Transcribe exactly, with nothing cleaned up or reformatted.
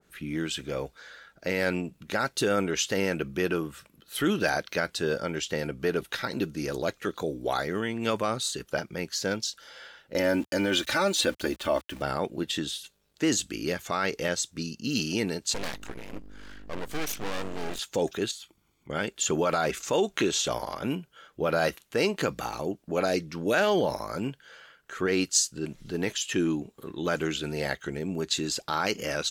a few years ago, and got to understand a bit of, through that, got to understand a bit of kind of the electrical wiring of us, if that makes sense. And and there's a concept they talked about, which is F I S B E, F I S B E, and it's an acronym. And the first one is focus, right? So what I focus on, what I think about, what I dwell on, creates the, the next two letters in the acronym, which is I S